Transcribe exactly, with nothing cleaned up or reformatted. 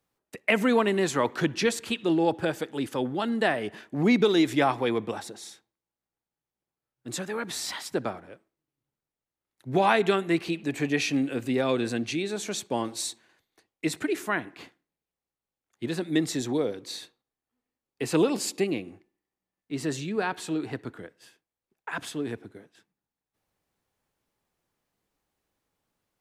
if everyone in Israel could just keep the law perfectly for one day, we believe Yahweh would bless us. And so they were obsessed about it. Why don't they keep the tradition of the elders? And Jesus' response is pretty frank. He doesn't mince his words. It's a little stinging. He says, you absolute hypocrites, absolute hypocrites.